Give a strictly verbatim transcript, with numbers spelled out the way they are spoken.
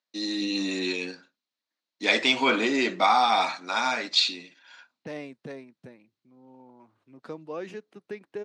E, e aí tem rolê, bar, night. Tem, tem, tem. No, no Camboja tu tem que ter